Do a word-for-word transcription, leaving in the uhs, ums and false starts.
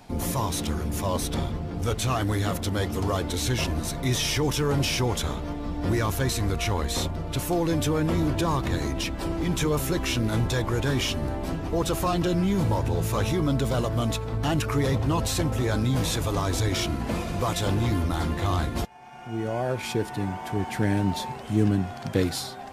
Faster and faster. The time we have to make the right decisions is shorter and shorter. We are facing the choice to fall into a new dark age, into affliction and degradation, or to find a new model for human development and create not simply a new civilization, but a new mankind. We are shifting to a transhuman base.